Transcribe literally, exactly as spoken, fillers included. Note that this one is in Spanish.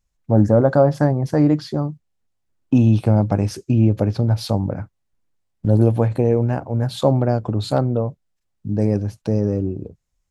Volteo la cabeza en esa dirección y que me aparece, y aparece una sombra. No te lo puedes creer, una, una sombra cruzando de, de este, del,